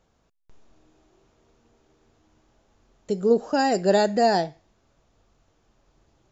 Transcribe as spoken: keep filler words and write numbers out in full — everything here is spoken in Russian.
ты глухая города